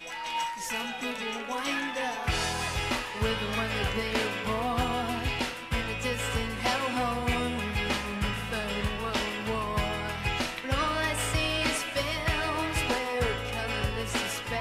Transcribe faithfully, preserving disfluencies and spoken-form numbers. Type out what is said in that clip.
Some people wind up with the one that they bought in a distant hellhole in the Third World War. But all I see is films where colorless despair